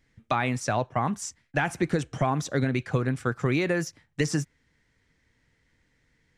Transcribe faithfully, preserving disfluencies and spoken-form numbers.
buy and sell prompts. That's because prompts are going to be coded for creatives. This is